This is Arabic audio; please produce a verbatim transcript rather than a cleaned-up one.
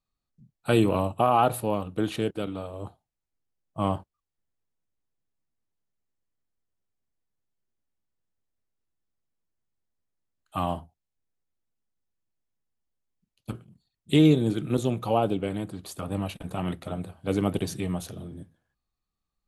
ايوه اه اه عارفه اه البيل شيب ده اللي- اه. اه طب ايه نز- نظم قواعد البيانات اللي بتستخدمها عشان تعمل الكلام ده؟ لازم ادرس ايه مثلا؟